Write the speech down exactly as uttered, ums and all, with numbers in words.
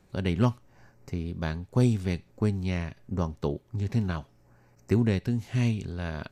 ở Đài Loan thì bạn quay về quê nhà đoàn tụ như thế nào? Tiểu đề thứ hai là